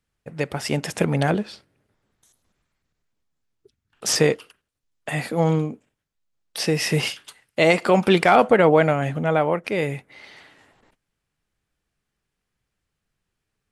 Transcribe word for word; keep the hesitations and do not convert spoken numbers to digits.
de pacientes terminales. Sí, es un, sí, sí. Es complicado, pero bueno, es una labor que